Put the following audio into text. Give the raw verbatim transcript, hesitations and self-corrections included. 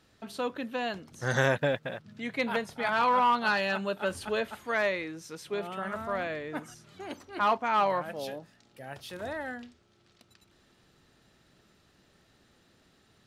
I'm so convinced. You convinced me how wrong I am with a swift phrase, a swift uh, turn of phrase. How powerful. Gotcha, gotcha there.